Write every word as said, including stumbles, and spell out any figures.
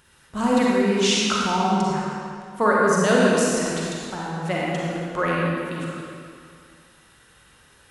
By degrees she calmed down, for it was no use attempting to plan revenge with a brain fever.